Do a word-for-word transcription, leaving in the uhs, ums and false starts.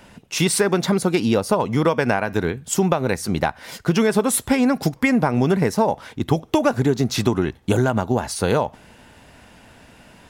지 세븐 참석에 이어서 유럽의 나라들을 순방을 했습니다. 그중에서도 스페인은 국빈 방문을 해서 이 독도가 그려진 지도를 열람하고 왔어요.